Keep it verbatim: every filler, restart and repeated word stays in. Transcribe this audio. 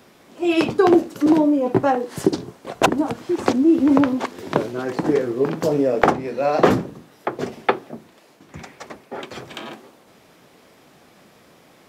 Hey, don't mow me about. Not a piece of meat, you know. You've got a nice bit of rump on you, I'll give you that.